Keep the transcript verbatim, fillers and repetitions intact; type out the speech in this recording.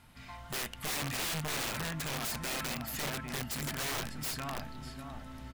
that in the Empire talks about infinite gods.